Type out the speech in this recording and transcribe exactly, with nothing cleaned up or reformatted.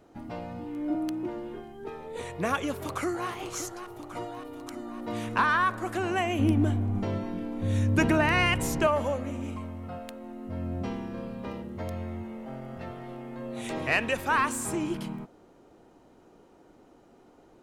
Now if for Christ I proclaim the glad story, and if I seek